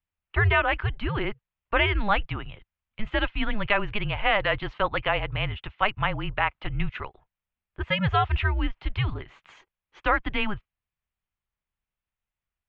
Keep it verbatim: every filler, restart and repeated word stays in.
Turned out I could do it, but I didn't like doing it. Instead of feeling like I was getting ahead, I just felt like I had managed to fight my way back to neutral. The same is often true with to-do lists. Start the day with